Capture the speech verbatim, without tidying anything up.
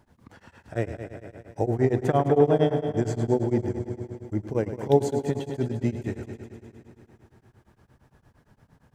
Hey, over here at Tomboland, this is what we do. We pay close attention to the details.